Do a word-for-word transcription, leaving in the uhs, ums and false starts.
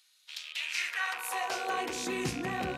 Like she's never